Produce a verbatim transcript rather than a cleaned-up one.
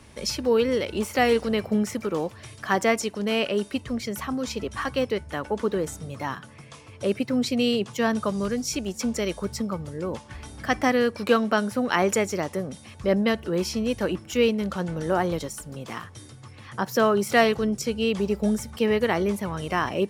십오일 이스라엘군의 공습으로 가자 지군의 에이피통신 사무실이 파괴됐다고 보도했습니다. 에이피통신이 입주한 건물은 십이층짜리 고층 건물로 카타르 국영방송 알자지라 등 몇몇 외신이 더 입주해 있는 건물로 알려졌습니다. 앞서 이스라엘군 측이 미리 공습 계획을 알린 상황이라